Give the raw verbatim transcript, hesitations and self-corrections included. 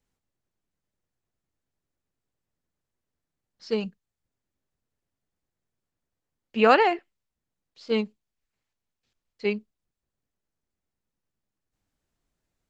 Sim. Pior é. Sim, sim.